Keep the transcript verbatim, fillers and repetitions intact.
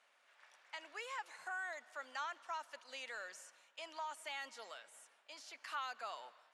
And we have heard from nonprofit leaders in Los Angeles, in Chicago,